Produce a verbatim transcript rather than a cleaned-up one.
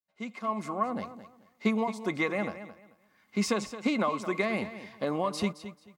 He comes running. He wants to get in it. He says he knows the game. And once he